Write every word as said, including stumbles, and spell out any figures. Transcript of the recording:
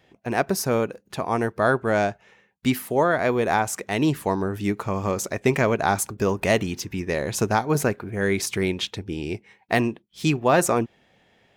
an episode to honor Barbara, before I would ask any former View co-host, I think I would ask Bill Getty to be there. So that was like very strange to me. And he was on